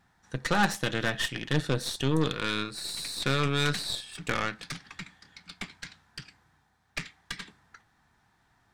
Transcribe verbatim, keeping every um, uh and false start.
The class that it actually refers to is service dot